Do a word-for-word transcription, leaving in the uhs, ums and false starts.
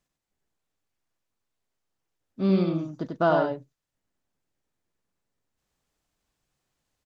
Ừ, tuyệt vời.